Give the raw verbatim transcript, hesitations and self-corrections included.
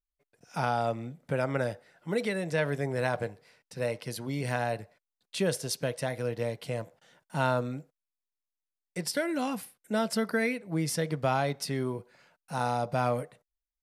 Um, but I'm gonna I'm gonna get into everything that happened today because we had just a spectacular day at camp. Um, it started off not so great. We said goodbye to uh, about